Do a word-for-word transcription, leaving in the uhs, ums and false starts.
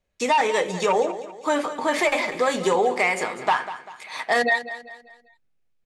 提到一个油会会费很多油该怎么办？呃，